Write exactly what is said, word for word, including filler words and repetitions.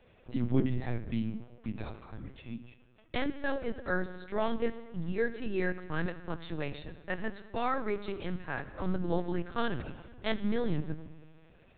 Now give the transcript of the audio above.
it wouldn't have been without climate change. And so is Earth's strongest year-to-year climate fluctuation that has far-reaching impacts on the global economy and millions of